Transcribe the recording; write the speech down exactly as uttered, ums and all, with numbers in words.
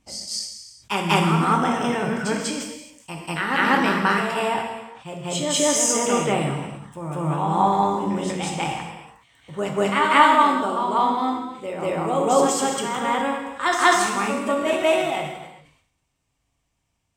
And, and Mama in her kerchief, and, and I'm in my cap, had, had just, just settled down for, for a long winter's nap. When, when out on the lawn there, there arose such a clatter, I sprang from the bed.